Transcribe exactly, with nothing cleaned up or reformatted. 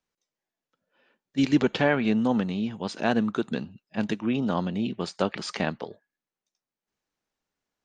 The Libertarian nominee was Adam Goodman, and the Green nominee was Douglas Campbell.